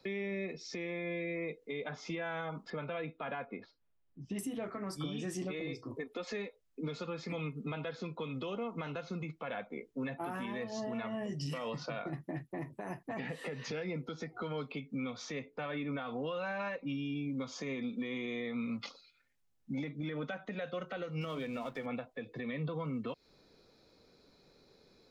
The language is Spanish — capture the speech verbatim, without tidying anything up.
se, se eh, hacía, se mandaba disparates. Sí, sí, lo conozco, y, ese sí lo eh, conozco. Entonces, nosotros decimos mandarse un condoro, mandarse un disparate, una estupidez, ah, una babosada. ¿Cachai? Entonces, como que, no sé, estaba ahí en una boda y, no sé, le, le, le botaste la torta a los novios, no, te mandaste el tremendo condoro.